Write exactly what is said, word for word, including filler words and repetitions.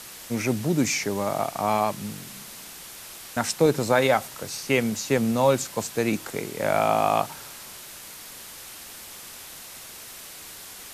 уже будущего. А на что это заявка? семь ноль с Коста-Рикой.